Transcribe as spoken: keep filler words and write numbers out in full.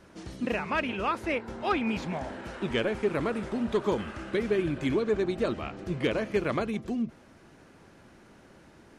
Ramari lo hace hoy mismo. garaje ramari punto com, P veintinueve de Villalba. garaje ramari punto com